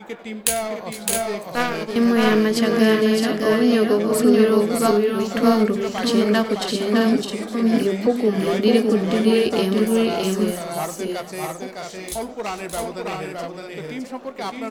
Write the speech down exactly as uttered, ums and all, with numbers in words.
Emuyamachagari onyogo kufunira okuva ku bitundu kyenda ku kyenda ebbugumu liri ku ddiri emu